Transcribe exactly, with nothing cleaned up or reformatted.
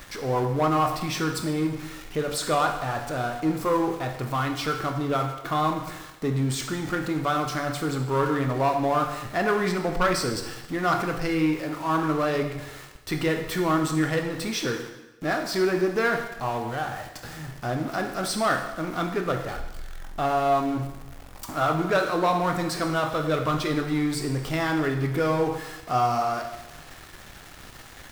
or one-off t-shirts made, hit up Scott at uh, info at divine shirt company dot com. They do screen printing, vinyl transfers, embroidery, and a lot more, and at reasonable prices. You're not going to pay an arm and a leg to get two arms and your head in a t-shirt. Yeah, see what I did there? All right. I'm, I'm, I'm smart. I'm, I'm good like that. Um, uh, we've got a lot more things coming up. I've got a bunch of interviews in the can, ready to go. Uh,